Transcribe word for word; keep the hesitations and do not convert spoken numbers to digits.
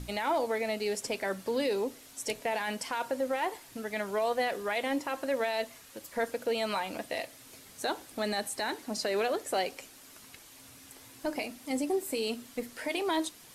And now what we're going to do is take our blue, stick that on top of the red, and we're going to roll that right on top of the red that's perfectly in line with it. So when that's done, I'll show you what it looks like. Okay, as you can see, we've pretty much